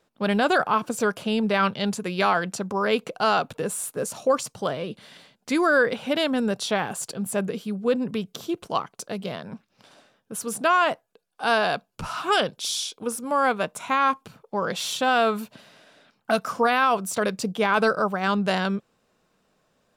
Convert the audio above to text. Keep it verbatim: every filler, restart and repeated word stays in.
when another officer came down into the yard to break up this, this horseplay, Dewar hit him in the chest and said that he wouldn't be keep-locked again. This was not a punch. It was more of a tap or a shove. A crowd started to gather around them.